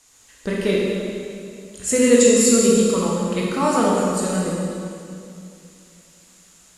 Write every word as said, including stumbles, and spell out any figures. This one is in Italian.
Perché se le recensioni dicono che cosa non funziona bene,